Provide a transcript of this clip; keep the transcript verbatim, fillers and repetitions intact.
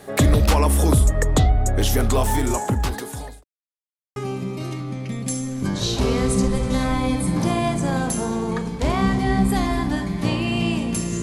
qui n'ont pas la frousse. Et je viens de la ville la plus belle de France. Cheers to the nights and days of old.